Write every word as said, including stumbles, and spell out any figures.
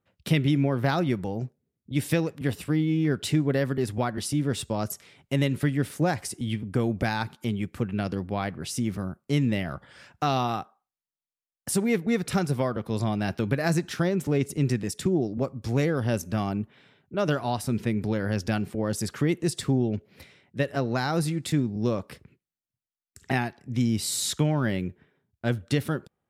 can be more valuable. You fill up your three or two, whatever it is, wide receiver spots. And then for your flex, you go back and you put another wide receiver in there. Uh, so we have we have tons of articles on that, though. But as it translates into this tool, what Blair has done, another awesome thing Blair has done for us, is create this tool that allows you to look at the scoring of different